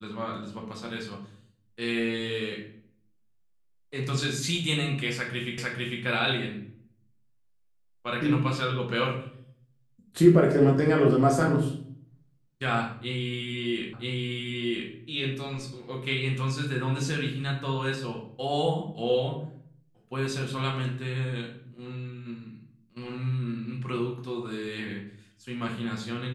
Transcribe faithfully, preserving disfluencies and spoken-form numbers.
les va, les va a pasar eso. Eh, entonces sí tienen que sacrific- sacrificar a alguien para que no pase algo peor. Sí, para que mantengan a los demás sanos. Ya, y, y, y entonces, ok, entonces, ¿de dónde se origina todo eso? O, o, o puede ser solamente un, un, un producto de su imaginación